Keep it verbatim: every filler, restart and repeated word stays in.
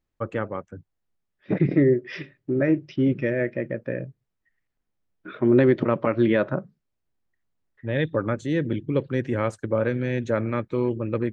और क्या बात है। नहीं ठीक है, क्या कहते हैं, हमने भी थोड़ा पढ़ लिया था। नहीं नहीं, पढ़ना चाहिए बिल्कुल, अपने इतिहास के बारे में जानना तो मतलब एक